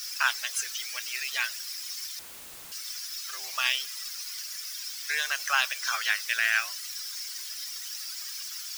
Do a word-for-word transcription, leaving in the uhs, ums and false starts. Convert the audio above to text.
อ่านหนังสือพิมพ์วันนี้หรือยังรู้ไหมเรื่องนั้นกลายเป็นข่าวใหญ่ไปแล้ว